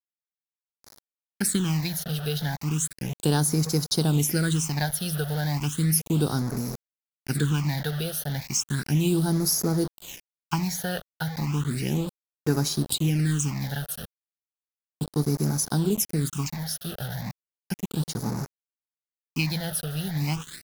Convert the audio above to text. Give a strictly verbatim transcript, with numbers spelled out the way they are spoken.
Asi má víc než běžná turistka, která si ještě včera myslela, že se vrací z dovolené ve Finsku do Anglie. A v dohledné době se nechystá ani Juhannus slavit, ani se, a to bohužel, do vaší příjemné země vracet. Odpověděla s anglickou zdvořilostí Ellen a pokračovala. Jediné, co vím, je,